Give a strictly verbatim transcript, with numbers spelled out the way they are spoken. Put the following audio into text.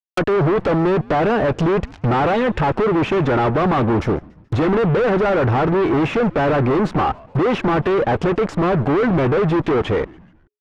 માટે હું તમને પેરા એથ્લીટ નારાયણ ઠાકુર વિશે જણાવવા માંગુ છું, જેમણે બે હજાર અઢારની એશિયન પેરા ગેમ્સમાં દેશ માટે એથ્લેટિક્સમાં ગોલ્ડ મેડલ જીત્યો છે.